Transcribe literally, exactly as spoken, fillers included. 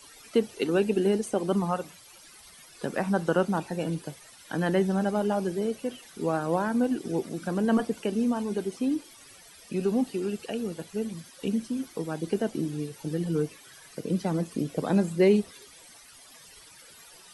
تكتب الواجب اللي هي لسه واخداه النهارده. طب احنا اتدربنا على الحاجه امتى؟ انا لازم انا بقى اللي اقعد اذاكر و- واعمل و- وكمان لما تتكلمي مع المدرسين يلوموكي يقولوا لك ايوه ذاكري لهم انتي، وبعد كده ابقي حلي لها الواجب. طب انتي عملتي ايه؟ طب انا ازاي